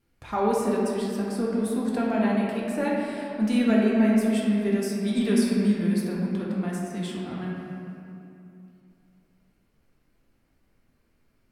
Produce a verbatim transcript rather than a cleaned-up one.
Pause dazwischen. Sag so, du suchst dann mal deine Kekse und die überlegen wir inzwischen, wie, wir das, wie ich das für mich löse. Der Hund hat meistens eh schon einen.